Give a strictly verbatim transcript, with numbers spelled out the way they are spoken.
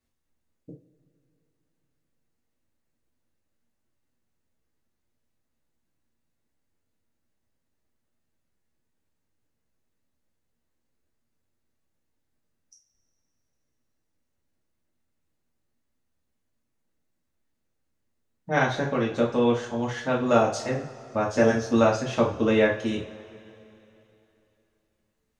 হ্যাঁ, আশা করি যত সমস্যাগুলো আছে বা চ্যালেঞ্জ গুলো আছে সবগুলোই আর কি